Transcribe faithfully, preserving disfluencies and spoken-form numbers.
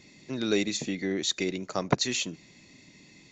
in the ladies figure skating competition.